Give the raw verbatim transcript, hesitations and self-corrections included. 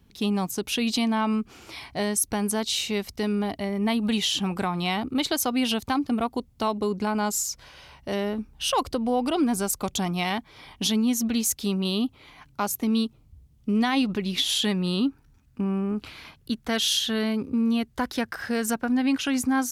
takiej nocy przyjdzie nam spędzać w tym najbliższym gronie. Myślę sobie, że w tamtym roku to był dla nas szok, to było ogromne zaskoczenie, że nie z bliskimi, a z tymi najbliższymi. I też nie tak jak zapewne większość z nas